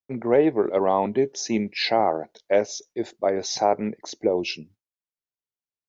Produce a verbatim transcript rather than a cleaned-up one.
Gravel around it seemed charred, as if by a sudden explosion.